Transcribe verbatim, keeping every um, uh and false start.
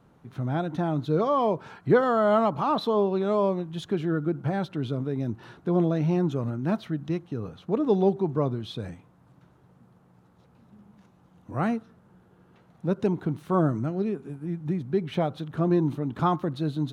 from out of town and say, oh, you're an apostle, you know, just because you're a good pastor or something, and they want to lay hands on him. That's ridiculous. What do the local brothers say? Right? Let them confirm. Now, these big shots that come in from conferences and